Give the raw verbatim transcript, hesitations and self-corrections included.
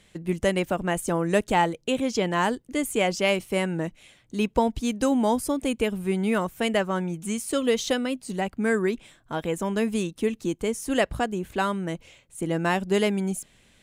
Bulletin d'information locale et régionale de C A G A F M. Les pompiers d'Aumont sont intervenus en fin d'avant-midi sur le chemin du lac Murray en raison d'un véhicule qui était sous la proie des flammes. C'est le maire de la municipalité